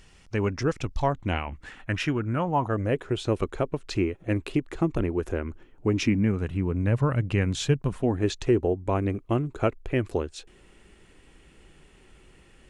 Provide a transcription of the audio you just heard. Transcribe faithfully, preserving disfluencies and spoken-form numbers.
They would drift apart now, and she would no longer make herself a cup of tea and keep company with him when she knew that he would never again sit before his table binding uncut pamphlets.